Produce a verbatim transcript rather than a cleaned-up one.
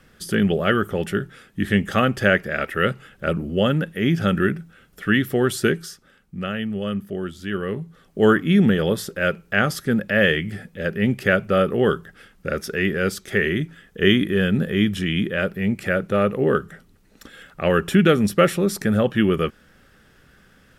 Sustainable Agriculture, you can contact A T R A at one eight hundred three four six nine one four zero or email us at askanag at N C A T dot org. That's A S K A N A G at N C A T dot org. Our two dozen specialists can help you with a